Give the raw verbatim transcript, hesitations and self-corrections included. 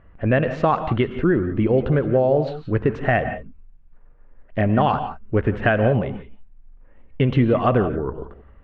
and then it sought to get through the ultimate walls with its head, and not with its head only, into the other world.